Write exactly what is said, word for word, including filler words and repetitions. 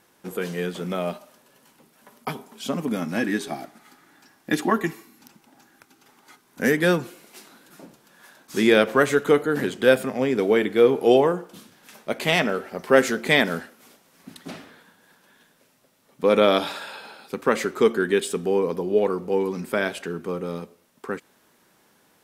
thing is, and uh, oh, son of a gun, that is hot. It's working. There you go. The uh, pressure cooker is definitely the way to go, or a canner, a pressure canner. But uh, the pressure cooker gets the boil, the water boiling faster. But uh, pressure.